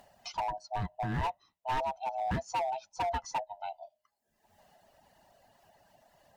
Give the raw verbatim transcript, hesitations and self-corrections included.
Steuerswert war, werdet ihr die Masse nicht zum Wechsel gewinnen.